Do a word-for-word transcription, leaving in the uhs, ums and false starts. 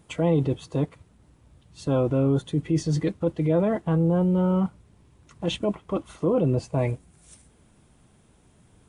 tranny dipstick. So those two pieces get put together, and then uh, I should be able to put fluid in this thing.